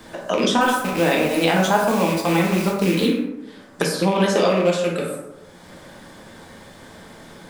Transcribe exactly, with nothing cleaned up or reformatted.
مش عارفة يعني، أنا مش عارفة هما مصنعينه بالضبط من إيه، بس هو مناسب أوي للبشرة الجافة.